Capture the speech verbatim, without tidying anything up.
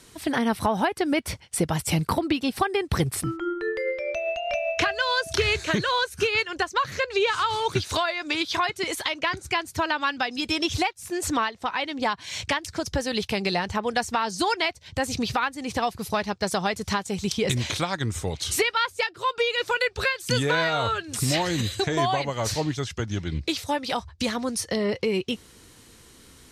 In einer Frau heute mit Sebastian Krumbiegel von den Prinzen. Kann losgehen, kann losgehen und das machen wir auch. Ich freue mich. Heute ist ein ganz, ganz toller Mann bei mir, den ich letztens mal vor einem Jahr ganz kurz persönlich kennengelernt habe. Und das war so nett, dass ich mich wahnsinnig darauf gefreut habe, dass er heute tatsächlich hier ist. In Klagenfurt. Sebastian Krumbiegel von den Prinzen yeah. bei uns. Moin. Hey Moin. Barbara, freue mich, dass ich bei dir bin. Ich freue mich auch. Wir haben uns... Äh, äh,